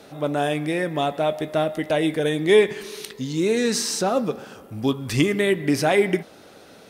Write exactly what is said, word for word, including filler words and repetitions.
बनाएंगे, माता पिता पिटाई करेंगे, ये सब बुद्धि ने डिसाइड